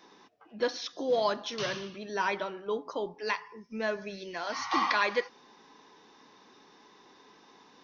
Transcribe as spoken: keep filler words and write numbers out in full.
The squadron relied on local black mariners to guide it